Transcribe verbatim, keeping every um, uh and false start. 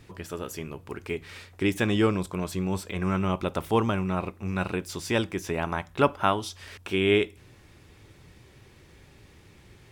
lo que estás haciendo, porque Cristian y yo nos conocimos en una nueva plataforma, en una, una red social que se llama Clubhouse, que